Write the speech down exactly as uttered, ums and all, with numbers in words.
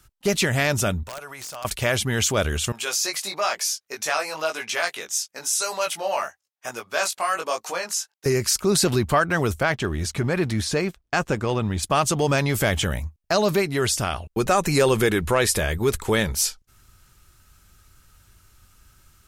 Get your hands on buttery soft cashmere sweaters from just sixty bucks, Italian leather jackets, and so much more. And the best part about Quince, they exclusively partner with factories committed to safe, ethical, and responsible manufacturing. Elevate your style without the elevated price tag with Quince.